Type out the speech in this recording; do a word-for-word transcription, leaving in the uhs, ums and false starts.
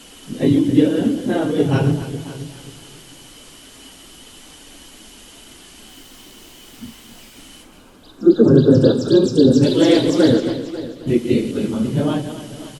อายุเยอะถ้าไม่ทันรู้สึกมันจะเป็นแบบเครื่องเตือนแรกๆตั้งแต่เด็กๆเลยมั้งใช่ไหม